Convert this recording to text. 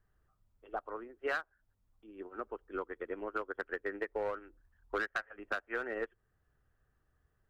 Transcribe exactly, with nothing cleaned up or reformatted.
en la provincia y bueno, pues lo que queremos, lo que se pretende con, con esta realización es